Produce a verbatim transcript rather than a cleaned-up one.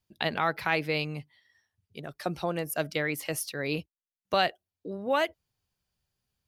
and archiving, you know, components of dairy's history. But what